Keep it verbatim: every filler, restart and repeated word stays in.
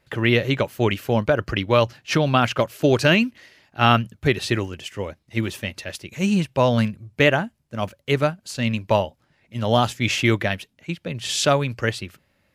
career. He got forty-four and batted pretty well. Sean Marsh got fourteen. Um, Peter Siddle, the destroyer, he was fantastic. He is bowling better than I've ever seen him bowl in the last few Shield games. He's been so impressive.